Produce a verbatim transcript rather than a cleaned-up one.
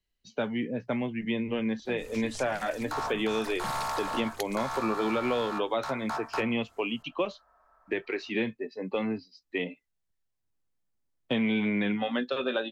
está, estamos viviendo en ese en esa en ese periodo de, del tiempo, ¿no? Por lo regular lo, lo basan en sexenios políticos de presidentes. Entonces, este en el momento de la